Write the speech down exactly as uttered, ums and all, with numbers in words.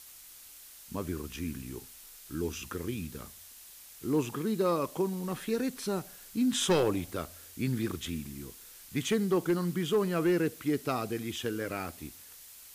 Ma Virgilio lo sgrida, lo sgrida con una fierezza insolita in Virgilio, dicendo che non bisogna avere pietà degli scellerati,